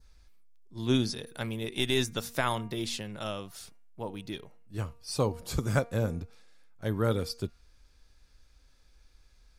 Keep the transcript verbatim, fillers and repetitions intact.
lose it. I mean, it, it is the foundation of what we do. Yeah. So to that end, I read a statistic